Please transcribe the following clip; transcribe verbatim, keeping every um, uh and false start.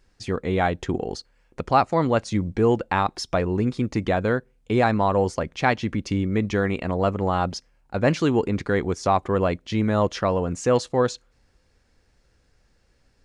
your A I tools. The platform lets you build apps by linking together A I models like ChatGPT, Midjourney, and Eleven Labs. Eventually will integrate with software like Gmail, Trello, and Salesforce.